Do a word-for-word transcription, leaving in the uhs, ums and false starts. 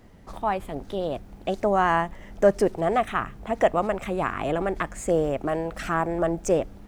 คอยสังเกตไอ้ตัวตัวจุดนั้นนะคะถ้าเกิดว่ามันขยายแล้วมันอักเสบมันคันมันเจ็บ